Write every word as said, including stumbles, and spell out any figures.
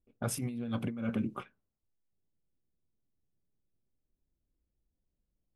así mismo en la primera película.